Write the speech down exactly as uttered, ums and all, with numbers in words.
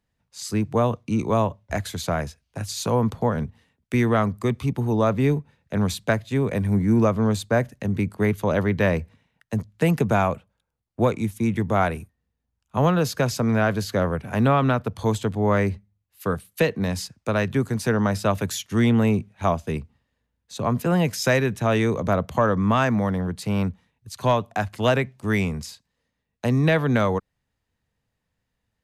Sleep well, eat well, exercise. That's so important. Be around good people who love you and respect you and who you love and respect, and be grateful every day. And think about what you feed your body. I want to discuss something that I've discovered. I know I'm not the poster boy for fitness, but I do consider myself extremely healthy. So I'm feeling excited to tell you about a part of my morning routine. It's called Athletic Greens. I never know